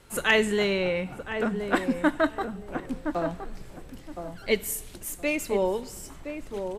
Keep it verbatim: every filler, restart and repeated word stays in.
Isley. Isley. Oh. It's Space Wolves. Space Wolves.